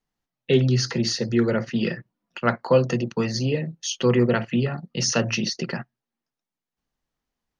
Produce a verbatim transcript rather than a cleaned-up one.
Egli scrisse biografie, raccolte di poesie, storiografia e saggistica.